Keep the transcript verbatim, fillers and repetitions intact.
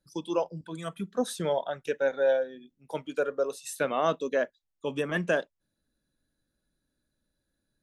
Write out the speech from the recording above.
futuro un pochino più prossimo anche per eh, un computer bello sistemato, che, che ovviamente